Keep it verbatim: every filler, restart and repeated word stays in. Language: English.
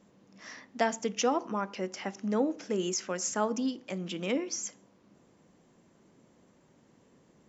Does the job market have no place for Saudi engineers?